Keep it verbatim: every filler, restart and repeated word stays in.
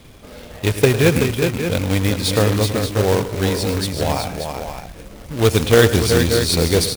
If they didn't, then we need to start looking for reasons why. With enteric diseases, I guess